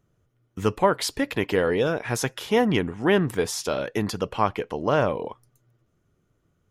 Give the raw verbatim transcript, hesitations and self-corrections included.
The park's picnic area has a canyon rim vista into the pocket below.